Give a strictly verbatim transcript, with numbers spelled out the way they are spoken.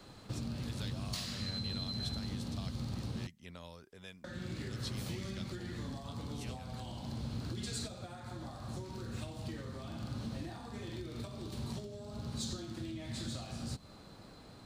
He's like, oh man, you know, I'm just not used to talking to these big, you know, and then it's, you know, he's got the yeah. We just got back from our corporate healthcare run, and now we're going to do a couple of core strengthening exercises.